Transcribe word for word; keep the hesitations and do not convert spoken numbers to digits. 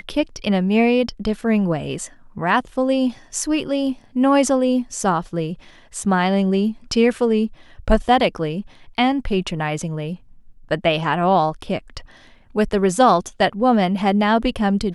kicked in a myriad differing ways, wrathfully, sweetly, noisily, softly, smilingly, tearfully, pathetically, and patronizingly. But they had all kicked, with the result that woman had now become to